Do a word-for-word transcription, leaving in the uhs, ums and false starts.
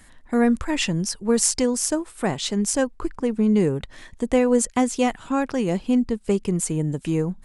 Her impressions were still so fresh and so quickly renewed that there was as yet hardly a hint of vacancy in the view,